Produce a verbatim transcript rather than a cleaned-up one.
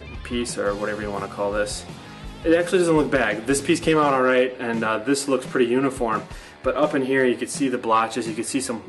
piece, or whatever you want to call this. It actually doesn't look bad. This piece came out alright, and uh, this looks pretty uniform. But up in here you can see the blotches, you can see some